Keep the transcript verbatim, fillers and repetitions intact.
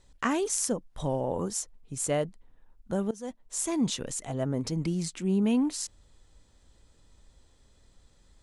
"I suppose," he said, "there was a sensuous element in these dreamings."